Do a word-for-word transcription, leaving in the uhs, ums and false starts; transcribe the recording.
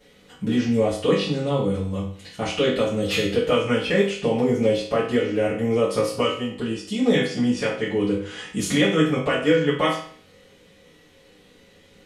Ближневосточная новелла. А что это означает? Это означает, что мы, значит, поддерживали Организацию освобождения Палестины в семидесятые годы и, следовательно, поддерживали